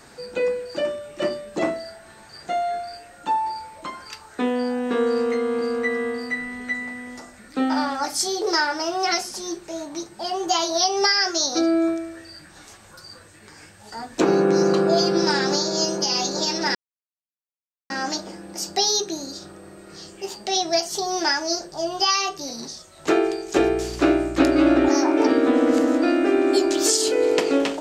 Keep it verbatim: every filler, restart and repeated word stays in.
Oh, she's mommy, now she's baby, and they and mommy. A baby and mommy, and daddy and mommy. It's baby. It's baby, she's mommy and daddy.